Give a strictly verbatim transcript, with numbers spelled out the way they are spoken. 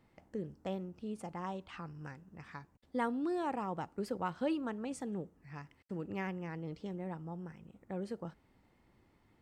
ตื่นเต้นที่จะได้ทำมันนะคะแล้วเมื่อเราแบบรู้สึกว่าเฮ้ยมันไม่สนุกนะคะสมมติงานงานหนึ่งที่เอ็มได้รับมอบหมายเนี่ยเรารู้สึกว่า